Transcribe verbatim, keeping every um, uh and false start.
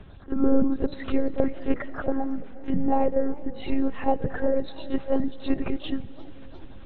The moon was obscured by thick clouds, and neither of the two had the courage to descend to the kitchen.